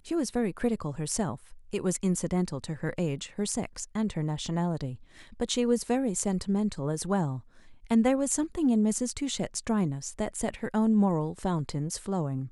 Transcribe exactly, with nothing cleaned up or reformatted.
She was very critical herself. It was incidental to her age, her sex, and her nationality. But she was very sentimental as well, and there was something in Missus Touchette's dryness that set her own moral fountains flowing.